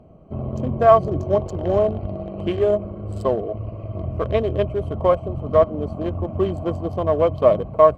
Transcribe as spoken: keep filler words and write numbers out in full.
two thousand twenty-one Kia Soul. For any interest or questions regarding this vehicle, please visit us on our website at car